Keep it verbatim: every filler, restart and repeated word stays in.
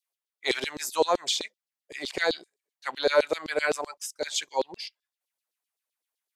evrimimizde olan bir şey. İlkel kabilelerden beri her zaman kıskançlık olmuş.